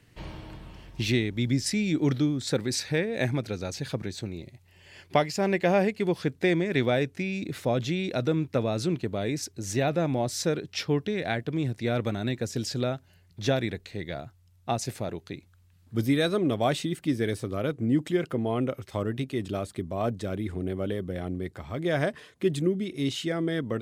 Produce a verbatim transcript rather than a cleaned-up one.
ये BBC Urdu service है। अहमद रजा से खबरें सुनिए। पाकिस्तान ने कहा है कि वो खित्ते में रिवायती फ़ौजी अदम तवाज़ुन के बाइस ज़्यादा मौसर छोटे एटमी हथियार बनाने का सिलसिला जारी रखेगा। आसिफ फारूकी। वज़ीर-ए-आज़म नवाज शरीफ की ज़ेर सदारत न्यूक्लियर कमांड अथॉरिटी के इजलास के बाद जारी होने वाले बयान में कहा गया है कि जनूबी एशिया में बढ़